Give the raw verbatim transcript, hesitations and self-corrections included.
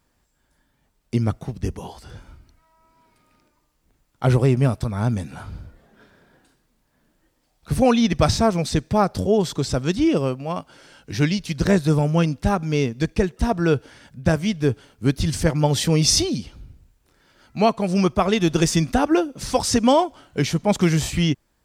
Et ma coupe déborde. Ah, j'aurais aimé entendre un amen. Quelquefois, on lit des passages, on ne sait pas trop ce que ça veut dire. Moi, je lis, tu dresses devant moi une table, mais de quelle table David veut-il faire mention ici ? Moi, quand vous me parlez de dresser une table, forcément, et je pense que je suis